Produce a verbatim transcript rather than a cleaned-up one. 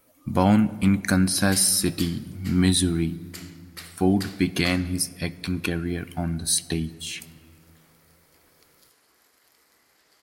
Born in Kansas City, Missouri, Ford began his acting career on the stage.